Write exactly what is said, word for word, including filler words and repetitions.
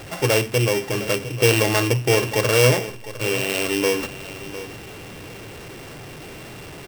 por ahí te lo contacto, te lo mando por correo, eh, los